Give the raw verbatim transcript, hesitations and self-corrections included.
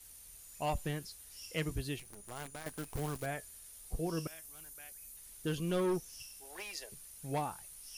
offense. Every position from linebacker, cornerback, quarterback, running back. There's no reason why